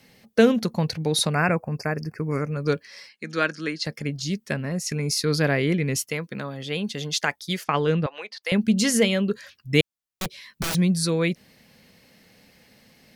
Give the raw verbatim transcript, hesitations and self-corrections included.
tanto contra o Bolsonaro, ao contrário do que o governador Eduardo Leite acredita, né? Silencioso era ele nesse tempo e não a gente. A gente está aqui falando há muito tempo e dizendo, desde dois mil e dezoito,